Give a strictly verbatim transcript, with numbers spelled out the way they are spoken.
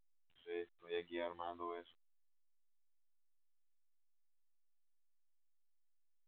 Sí, estoy aquí armando eso.